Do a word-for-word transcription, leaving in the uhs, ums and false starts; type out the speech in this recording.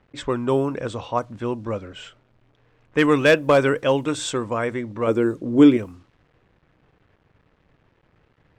were known as the Hauteville brothers. They were led by their eldest surviving brother, William.